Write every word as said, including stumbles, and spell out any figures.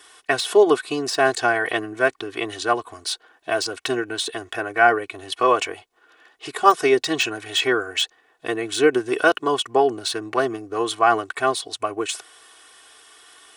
As full of keen satire and invective in his eloquence, as of tenderness and panegyric in his poetry, he caught the attention of his hearers, and exerted the utmost boldness in blaming those violent counsels by which